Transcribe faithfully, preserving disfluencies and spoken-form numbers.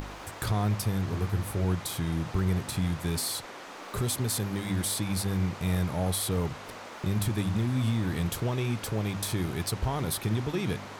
content. We're looking forward to bringing it to you this Christmas and New Year season, and also into the new year in twenty twenty-two. It's upon us. Can you believe it?